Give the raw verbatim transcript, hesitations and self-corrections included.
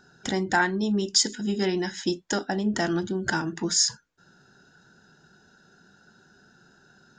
trent'anni Mitch va a vivere in affitto all'interno di un campus.